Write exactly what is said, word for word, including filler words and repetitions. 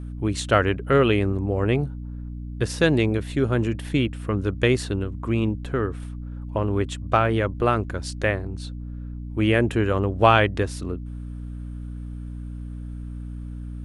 We started early in the morning, ascending a few hundred feet from the basin of green turf on which Bahia Blanca stands. We entered on a wide, desolate